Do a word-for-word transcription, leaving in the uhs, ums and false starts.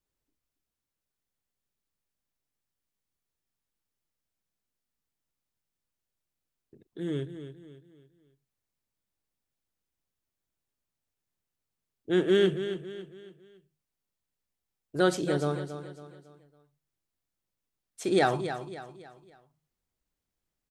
Ừ. Ừ. Ừ. Rồi chị hiểu rồi. Chị hiểu.